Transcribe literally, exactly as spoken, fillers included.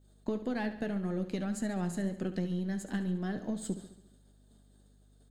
corporal, pero no lo quiero hacer a base de proteínas animal o sub